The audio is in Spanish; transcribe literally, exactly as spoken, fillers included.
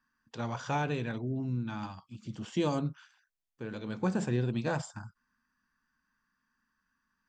trabajar en alguna institución, pero lo que me cuesta es salir de mi casa.